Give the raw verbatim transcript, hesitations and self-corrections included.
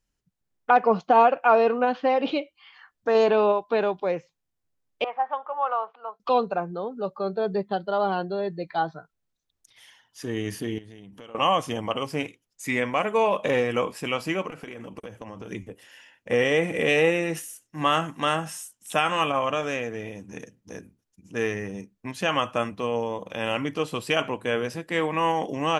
acostar a ver una serie, pero, pero pues esas son como los, los contras, ¿no? Los contras de estar trabajando desde casa. Sí, sí, sí, pero no, sin embargo, sí, sin embargo, eh, lo, se lo sigo prefiriendo, pues, como te dije. Es, es más, más sano a la hora de, de, de, de, de- ¿cómo se llama? Tanto en el ámbito social, porque a veces que uno, uno